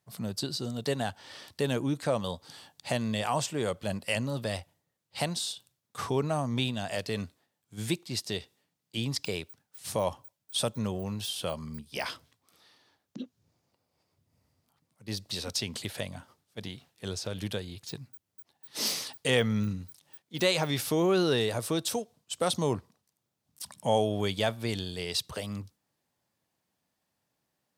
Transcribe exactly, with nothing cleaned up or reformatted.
for noget tid siden, og den er, den er udkommet. Han afslører blandt andet, hvad hans kunder mener er den vigtigste egenskab for sådan nogen som jer. Og det bliver så til en cliffhanger, fordi ellers så lytter I ikke til den. Øhm, I dag har vi fået, øh, har fået to spørgsmål, og jeg vil øh, springe